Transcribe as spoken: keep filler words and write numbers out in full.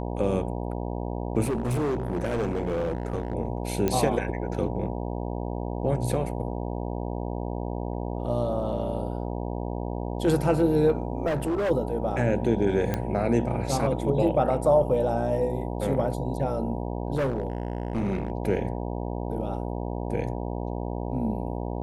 呃，不是不是古代的那个特工，是现代那个特工，忘记叫什么。呃，就是他是卖猪肉的，对吧？哎，对对对，拿了一把杀猪刀，然后重新把他招回来，去完成一项任务。嗯，对，对吧？对。